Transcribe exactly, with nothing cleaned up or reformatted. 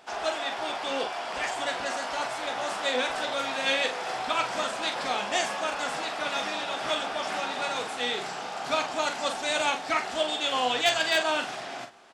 Prvi put u dresu reprezentacije Bosne i Hercegovine. Kakva slika, nestvarna slika na Milinom polju, poštovani gledalci. Kakva atmosfera, kakvo ludilo, jedan jedan.